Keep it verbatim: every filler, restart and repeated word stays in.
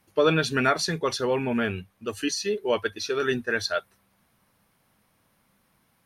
Poden esmenar-se en qualsevol moment, d'ofici o a petició de l'interessat.